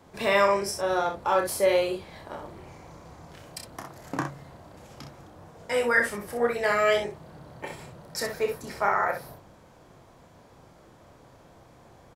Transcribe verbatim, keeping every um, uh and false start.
pounds, uh, I would say um, anywhere from forty-nine to fifty-five.